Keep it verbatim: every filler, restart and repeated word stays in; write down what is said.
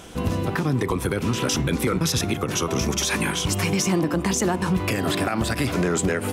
Acaban de concedernos la subvención. Vas a seguir con nosotros muchos años. Estoy deseando contárselo a Tom. ¿Que nos quedamos aquí? There's never